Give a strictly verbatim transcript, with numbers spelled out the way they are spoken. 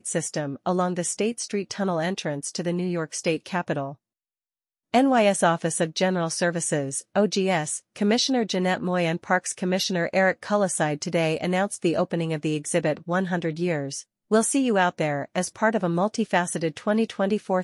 system along the State Street Tunnel entrance to the New York State Capitol. N Y S Office of General Services, O G S, Commissioner Jeanette Moy and Parks Commissioner Eric Culliside today announced the opening of the exhibit one hundred years, We'll See You Out There as part of a multifaceted twenty twenty-four